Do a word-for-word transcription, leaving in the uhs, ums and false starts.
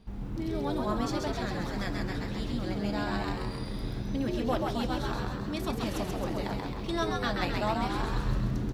ไม่รู้ว่าหนูว่าไม่ใช่ปัญหาขนาดนั้นนะพี่ที่หนูเล่นไม่ได้มันอยู่ที่บทพี่ป่ะคะไม่สมเหตุสมผลเลยพี่ลองอ่านหลายรอบไหมคะ